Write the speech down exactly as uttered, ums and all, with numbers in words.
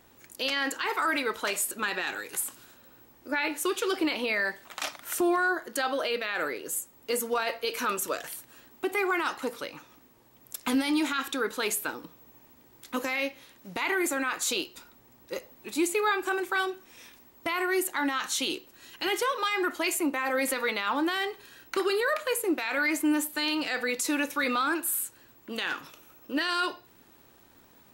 And I've already replaced my batteries. Okay, so what you're looking at here, four double A batteries is what it comes with. But they run out quickly. And then you have to replace them. Okay, batteries are not cheap. Do you see where I'm coming from? Batteries are not cheap. And I don't mind replacing batteries every now and then, but when you're replacing batteries in this thing every two to three months, no, no.